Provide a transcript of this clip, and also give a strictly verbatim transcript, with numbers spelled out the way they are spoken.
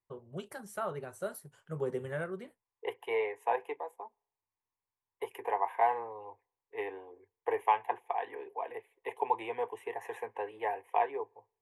muy cansado de cansancio. No puede terminar la rutina. Es que, ¿sabes qué pasa? Es que trabajar el press banca al fallo igual es, es como que yo me pusiera a hacer sentadillas al fallo, po.